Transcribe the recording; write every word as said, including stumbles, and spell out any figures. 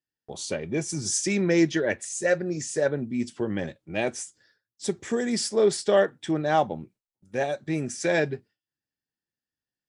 we'll say. This is a C major at seventy-seven beats per minute, and that's it's a pretty slow start to an album. That being said,